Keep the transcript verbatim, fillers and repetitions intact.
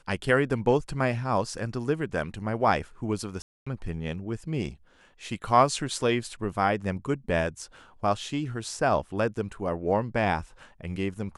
I carried them both to my house and delivered them to my wife, who was of the same opinion with me. She caused her slaves to provide them good beds, while she herself led them to our warm bath and gave them